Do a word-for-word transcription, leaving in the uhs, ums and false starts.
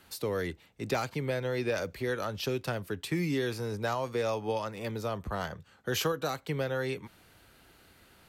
Story, a documentary that appeared on Showtime for two years and is now available on Amazon Prime. Her short documentary,